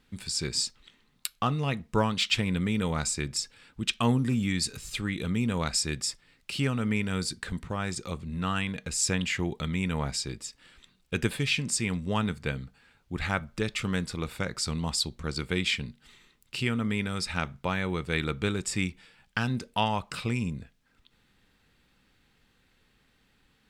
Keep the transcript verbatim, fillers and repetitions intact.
Emphasis. Unlike branch-chain amino acids, which only use three amino acids, Kion aminos comprise of nine essential amino acids. A deficiency in one of them would have detrimental effects on muscle preservation. Kion aminos have bioavailability and are clean.